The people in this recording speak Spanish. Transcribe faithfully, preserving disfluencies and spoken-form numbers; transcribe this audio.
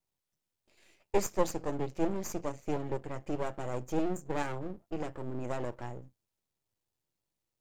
Esto se convirtió en una situación lucrativa para James Brown y la comunidad local.